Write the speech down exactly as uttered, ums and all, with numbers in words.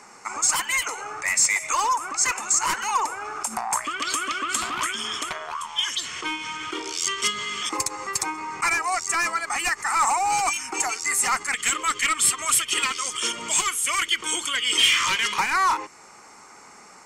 Busan ले लो, पैसे दो से भूसा लो। अरे वो चाय वाले भैया कहाँ हो? जल्दी से आकर गर्मा गर्म समोसे खिला दो, बहुत जोर की भूख लगी है। अरे भैया